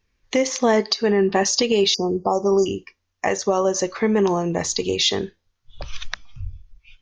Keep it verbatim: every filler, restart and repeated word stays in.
This led to an investigation by the League, as well as a criminal investigation.